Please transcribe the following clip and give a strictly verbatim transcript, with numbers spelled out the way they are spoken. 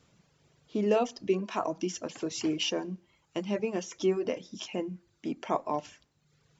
He loved being part of this association and having a skill that he can be proud of.